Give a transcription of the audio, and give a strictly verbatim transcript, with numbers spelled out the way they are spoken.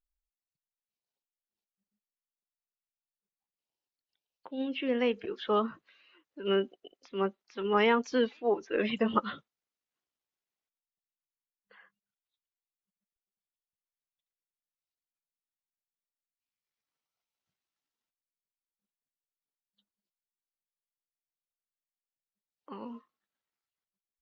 工具类，比如说怎么怎么怎么样致富之类的吗？哦，